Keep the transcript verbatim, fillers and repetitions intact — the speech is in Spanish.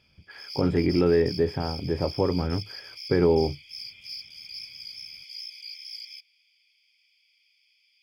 conseguirlo de, de, esa, de esa forma, ¿no? Pero